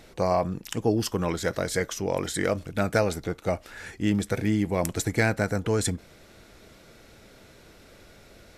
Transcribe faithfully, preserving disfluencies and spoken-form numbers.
joko uskonnollisia tai seksuaalisia. Nämä on tällaiset, jotka ihmistä riivaa, mutta sitten kääntää tämän toisen